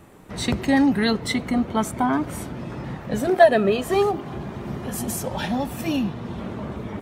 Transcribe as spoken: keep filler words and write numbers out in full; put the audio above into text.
Chicken, grilled chicken plus thanks. Isn't that amazing? This is so healthy.